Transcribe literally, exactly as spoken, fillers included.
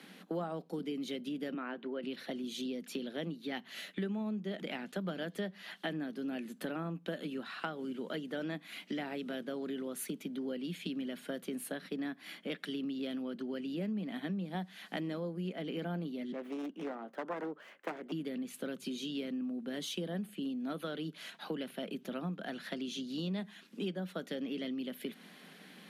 وعقود جديدة مع دول الخليجية الغنية. لوموند اعتبرت أن دونالد ترامب يحاول أيضا لعب دور الوسيط الدولي في ملفات ساخنة إقليميا ودوليا، من أهمها النووي الإيراني الذي يعتبر تهديدا استراتيجيا مباشرا في نظر حلفاء ترامب الخليجيين، إضافة إلى الملف